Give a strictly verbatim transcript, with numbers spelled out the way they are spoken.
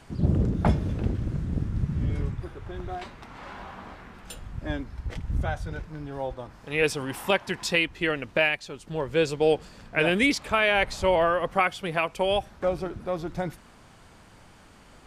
You put the pin back and fasten it, and then you're all done. And he has a reflector tape here in the back, so it's more visible. And yeah. then these kayaks are approximately how tall? Those are those are ten.